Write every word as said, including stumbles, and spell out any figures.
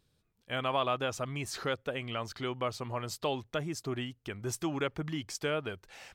En av alla dessa misskötta Englandsklubbar som har den stolta historiken, det stora publikstödet,